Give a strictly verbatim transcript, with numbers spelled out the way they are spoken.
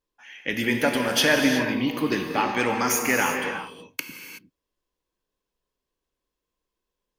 È diventato un acerrimo nemico del papero mascherato.